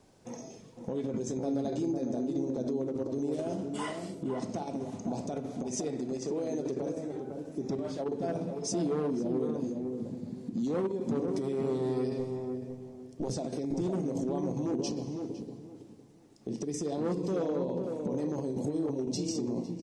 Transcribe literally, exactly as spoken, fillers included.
Hoy representando a la quinta, en Tandil nunca tuvo la oportunidad y va a estar, va a estar presente. Y me dice, bueno, ¿te parece que te vaya a gustar? Sí, obvio, abuela. Y obvio porque los argentinos nos jugamos mucho. El trece de agosto ponemos en juego muchísimo